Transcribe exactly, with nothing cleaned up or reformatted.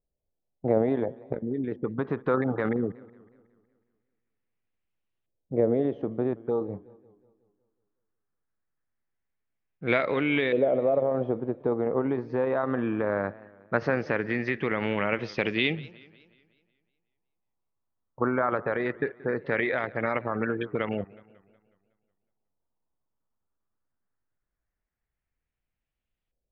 جميلة جميل سبيت الطاجن جميل. جميل سبيت الطاجن. لا قول لي، لا انا بعرف اعمل سبيت الطاجن، قول لي ازاي اعمل آه، مثلا سردين زيت وليمون، عارف السردين؟ قول لي على طريقة طريقة عشان اعرف اعمله زيت وليمون.